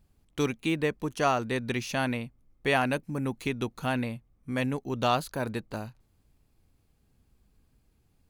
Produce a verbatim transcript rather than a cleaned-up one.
ਤੁਰਕੀ ਦੇ ਭੂਚਾਲ ਦੇ ਦ੍ਰਿਸ਼ਾਂ ਨੇ ਭਿਆਨਕ ਮਨੁੱਖੀ ਦੁੱਖਾਂ ਨੇ ਮੈਨੂੰ ਉਦਾਸ ਕਰ ਦਿੱਤਾ।